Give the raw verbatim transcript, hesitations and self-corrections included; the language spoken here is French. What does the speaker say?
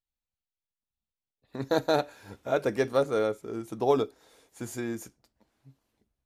Ah, t'inquiète pas, ça- ça- c'est drôle. C'est c'est- c'est-